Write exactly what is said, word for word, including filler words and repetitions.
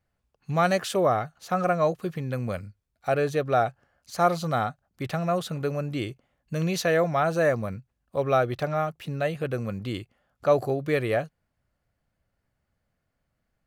मानेकश'आ सांग्रांआव फैफिनदोंमोन आरो जेब्ला सार्जना बिथांनाव सोंदोंमोन दि नोंनि सायाव मा जायामोन, अब्ला बिथाङा फिननाय होदोंमोन दि गावखौ बेरेआ जोबोद